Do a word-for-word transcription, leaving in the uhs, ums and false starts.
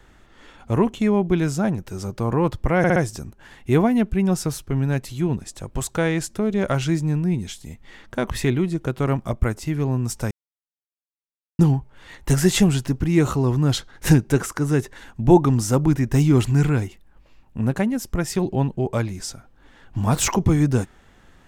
Руки его были заняты, зато рот празден, и Ваня принялся вспоминать юность, опуская историю о жизни нынешней, как все люди, которым опротивило настоящее. «Ну, так зачем же ты приехала в наш, так сказать, богом забытый таежный рай?» Наконец спросил он у Алисы. «Матушку повидать?»